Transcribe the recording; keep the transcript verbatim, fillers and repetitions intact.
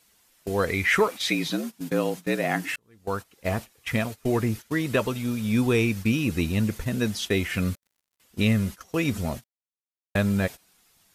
For a short season, Bill did actually work at Channel forty-three W U A B, the independent station in Cleveland. And uh,